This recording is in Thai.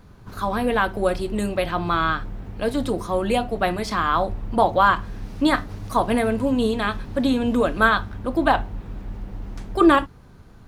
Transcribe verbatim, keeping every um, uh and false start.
เขาให้เวลากูอาทิตย์นึงไปทำมาแล้วจู่ๆเขาเรียกกูไปเมื่อเช้าบอกว่าเนี่ยขอภายในวันพรุ่งนี้นะพอดีมันด่วนมากแล้วกูแบบกูนัด